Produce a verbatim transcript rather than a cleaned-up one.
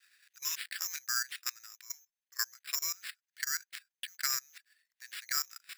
The most common birds on the Napo are macaws, parrots, toucans, and ciganas.